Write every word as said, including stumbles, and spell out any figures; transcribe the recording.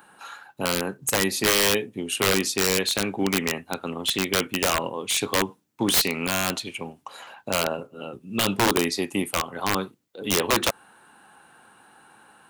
呃，在一些比如说一些山谷里面，它可能是一个比较适合步行啊这种呃呃漫步的一些地方，然后也会找